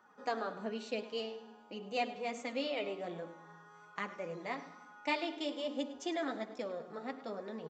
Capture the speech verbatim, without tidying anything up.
ಉತ್ತಮ ಭವಿಷ್ಯಕ್ಕೆ ವಿದ್ಯಾಭ್ಯಾಸವೇ ಅಡಿಗಲ್ಲು. ಆದ್ದರಿಂದ ಕಲಿಕೆಗೆ ಹೆಚ್ಚಿನ ಮಹತ್ವ ಮಹತ್ವವನ್ನು ನೀಡಿ.